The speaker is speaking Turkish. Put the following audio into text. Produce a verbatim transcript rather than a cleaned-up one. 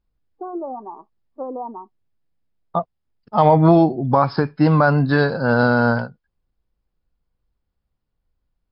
Söyleyemem. Söyleyemem. A- Ama bu bahsettiğim bence e,